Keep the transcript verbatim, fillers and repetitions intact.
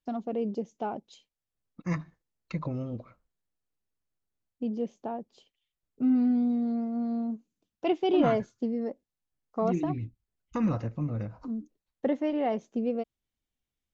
Sono fare i gestacci. Eh, che comunque. I gestacci. Mm, Fammela te, preferiresti vivere... dimmi, Cosa? dimmi. Fammela te, fammela te. Mm. Preferiresti vivere